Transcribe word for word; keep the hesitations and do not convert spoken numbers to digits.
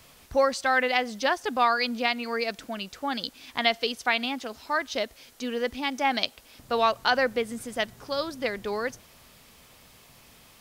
Pour started as just a bar in January of twenty twenty and have faced financial hardship due to the pandemic. But while other businesses have closed their doors,